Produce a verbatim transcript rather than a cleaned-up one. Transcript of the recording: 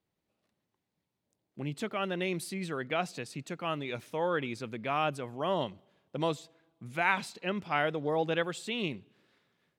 When he took on the name Caesar Augustus, he took on the authorities of the gods of Rome, the most vast empire the world had ever seen.